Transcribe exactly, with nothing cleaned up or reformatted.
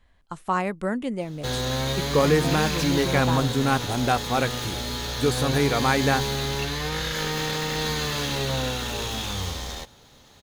A fire burned in their midst. कलेजमा चिनेका मञ्जुनाथ भन्दा फरक थिए, जो सधैँ रमाइला